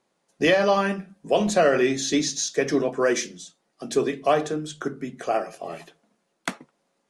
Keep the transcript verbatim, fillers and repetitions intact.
The airline voluntarily ceased scheduled operations until the items could be clarified.